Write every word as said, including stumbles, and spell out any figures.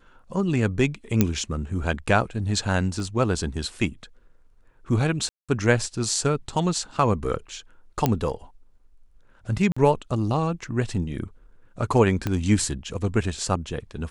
only a big Englishman who had gout in his hands as well as in his feet, who had himself addressed as Sir Thomas Hawerburch, Commodore, and he brought a large retinue, according to the usage of a British subject in a